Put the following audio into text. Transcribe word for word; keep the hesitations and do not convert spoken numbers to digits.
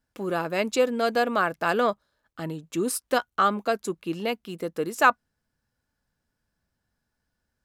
पुराव्यांचेर नदर मारतालों आनी ज्युस्त आमकां चुकिल्लें कितें तरी साप